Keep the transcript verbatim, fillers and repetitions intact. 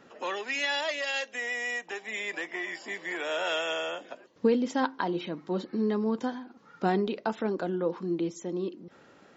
Weellisaa Alii Shabboos namoota baandii afran qalloo hundeessanii